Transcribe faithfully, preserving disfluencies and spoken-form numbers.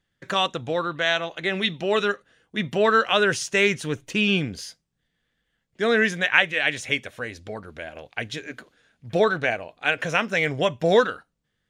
call it the border battle. Again, we border we border other states with teams. The only reason that I I just hate the phrase border battle. I just border battle because I'm thinking, what border?